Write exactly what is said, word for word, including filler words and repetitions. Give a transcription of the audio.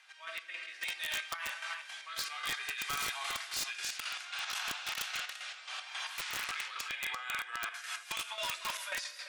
Why do you think he's nicknamed Plant? Most likely that his main high officers pretty much anywhere underground. Football is not best.